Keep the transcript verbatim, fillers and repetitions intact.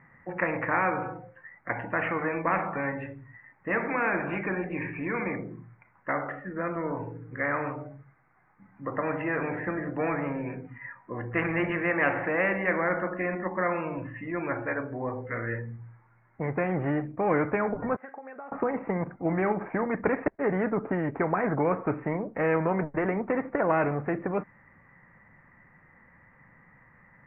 Ficar em casa, aqui tá chovendo bastante. Tem algumas dicas aí de filme. Tava precisando ganhar um, botar um dia, uns filmes bons em. Eu terminei de ver minha série e agora eu tô querendo procurar um filme, uma série boa pra ver. Entendi. Pô, eu tenho algumas recomendações, sim. O meu filme preferido, que, que eu mais gosto, assim, é, o nome dele é Interestelar. Eu não sei se você